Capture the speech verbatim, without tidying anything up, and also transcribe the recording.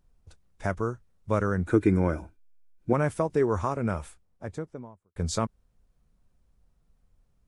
pepper, butter and cooking oil. When I felt they were hot enough, I took them off for consumption.